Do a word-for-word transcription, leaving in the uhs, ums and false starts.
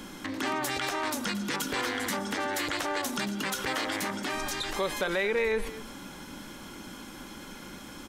Costa Alegre es